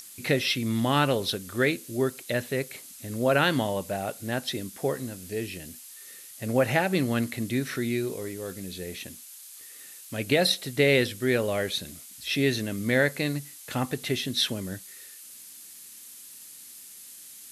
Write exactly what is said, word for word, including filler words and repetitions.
because she models a great work ethic and what I'm all about, and that's the importance of vision and what having one can do for you or your organization. My guest today is Bria Larson. She is an American competition swimmer